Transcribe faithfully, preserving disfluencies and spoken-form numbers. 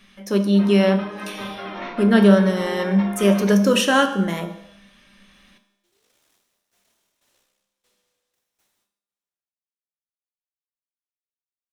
hogy így, hogy nagyon céltudatosak, meg